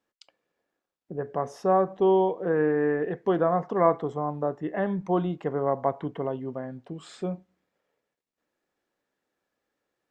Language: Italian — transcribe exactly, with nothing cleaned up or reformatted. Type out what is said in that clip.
ed è passato, eh, e poi da un altro lato sono andati Empoli che aveva battuto la Juventus.